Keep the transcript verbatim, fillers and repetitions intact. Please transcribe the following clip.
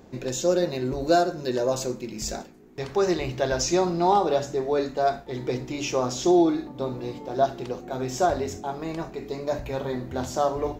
impresora en el lugar donde la vas a utilizar. Después de la instalación no abras de vuelta el pestillo azul donde instalaste los cabezales, a menos que tengas que reemplazarlo